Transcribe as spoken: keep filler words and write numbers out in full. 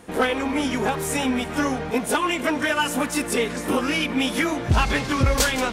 Brand new me, you helped see me through, and don't even realize what you did, 'cause believe me, you, I've been through the ringer.